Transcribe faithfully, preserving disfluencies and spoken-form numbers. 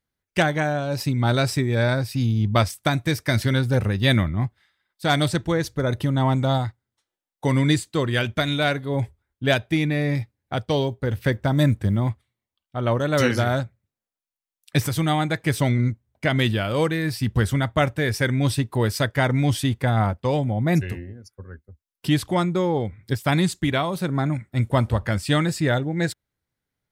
cagadas y malas ideas y bastantes canciones de relleno, ¿no? O sea, no se puede esperar que una banda con un historial tan largo le atine a todo perfectamente, ¿no? A la hora de la sí, verdad, sí. Esta es una banda que son camelladores y pues una parte de ser músico es sacar música a todo momento. Sí, es correcto. Kiss, cuando están inspirados, hermano, en cuanto a canciones y álbumes,